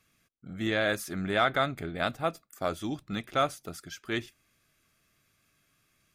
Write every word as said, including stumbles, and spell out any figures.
Wie er es im Lehrgang gelernt hat, versucht Niklas das Gespräch